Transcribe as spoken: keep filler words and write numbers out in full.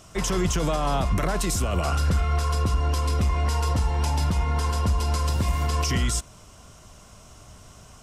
Čovičová, Bratislava. Číslo